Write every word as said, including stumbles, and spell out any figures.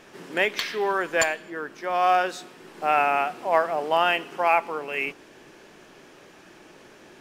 Make sure that your jaws uh, are aligned properly.